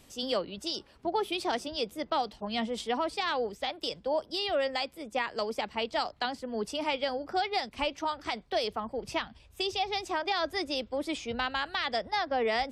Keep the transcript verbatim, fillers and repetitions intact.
心有余悸。不过徐巧芯也自曝，同样是十号下午三点多，也有人来自家楼下拍照，当时母亲还忍无可忍，开窗和对方互呛。C 先生强调自己不是徐妈妈骂的那个人，